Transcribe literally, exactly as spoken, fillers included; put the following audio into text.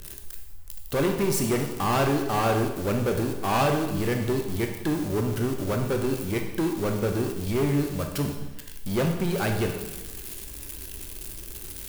தொலைபேசி எண் ஆறு ஆறு ஒன்பது ஆறு இரண்டு எட்டு ஒன்று ஒன்பது எட்டு ஒன்பது ஏழு மற்றும் எம்பிஐஎன்